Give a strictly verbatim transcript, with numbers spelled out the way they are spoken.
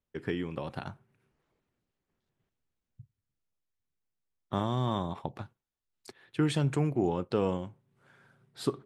也可以用到它。啊，好吧，就是像中国的所